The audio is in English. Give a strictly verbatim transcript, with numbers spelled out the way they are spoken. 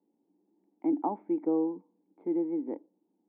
And off we go to the visit.